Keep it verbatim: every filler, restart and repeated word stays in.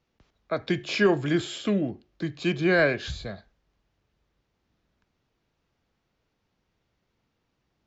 А ты че в лесу, ты теряешься?